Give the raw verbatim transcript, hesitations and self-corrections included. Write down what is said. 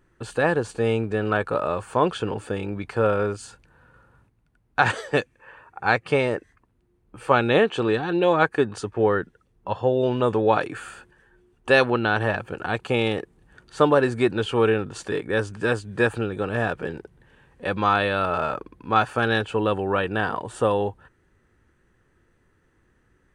a status thing than like a, a functional thing, because I I can't financially. I know I couldn't support a whole nother wife. That would not happen. I can't. Somebody's getting the short end of the stick. That's that's definitely going to happen at my uh my financial level right now. So